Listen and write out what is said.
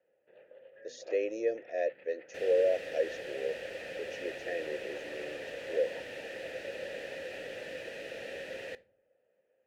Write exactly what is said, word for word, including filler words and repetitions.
The stadium at Ventura High School, which he attended, is named for him.